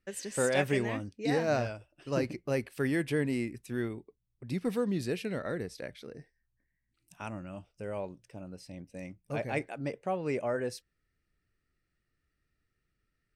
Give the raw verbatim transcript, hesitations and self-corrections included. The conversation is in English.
It's just for everyone. Yeah. Yeah. yeah. Like, like for your journey through, do you prefer musician or artist actually? I don't know. They're all kind of the same thing. Okay. I, I, I may, probably artist.